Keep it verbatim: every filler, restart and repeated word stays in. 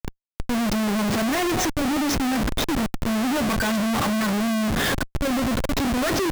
Если вам понравится, я буду снимать видео по каждому обновлению. Которые будут очень желательно,